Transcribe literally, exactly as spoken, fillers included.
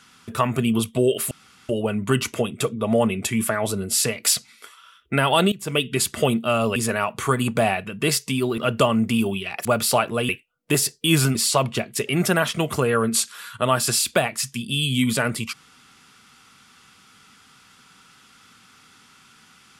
the company was bought for when Bridgepoint took them on in two thousand six. Now, I need to make this point early, teasing out pretty bad, that this deal is a done deal yet. Website lady. This isn't subject to international clearance, and I suspect the E U's antitrust